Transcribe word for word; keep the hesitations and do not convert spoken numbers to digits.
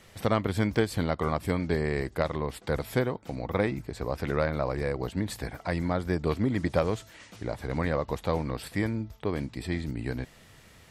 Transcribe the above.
Estarán presentes en la coronación de Carlos tercero como rey, que se va a celebrar en la Abadía de Westminster. Hay más de dos mil invitados y la ceremonia va a costar unos ciento veintiséis millones.